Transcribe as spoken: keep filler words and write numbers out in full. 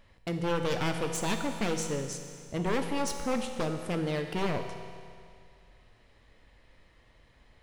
And there they offered sacrifices, and Orpheus purged them from their guilt.